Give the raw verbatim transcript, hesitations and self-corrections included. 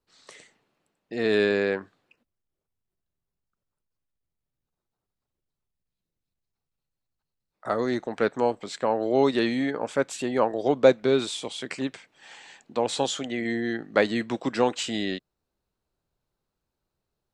Et ah oui, complètement, parce qu'en gros, il y a eu, en fait, il y a eu un gros bad buzz sur ce clip, dans le sens où il y a eu, bah, il y a eu beaucoup de gens qui,